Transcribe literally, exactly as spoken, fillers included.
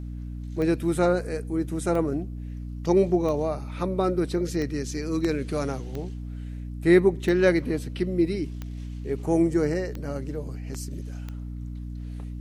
먼저 두 사람, 우리 두 사람은 동북아와 한반도 정세에 대해서 의견을 교환하고 대북 전략에 대해서 긴밀히 공조해 나가기로 했습니다.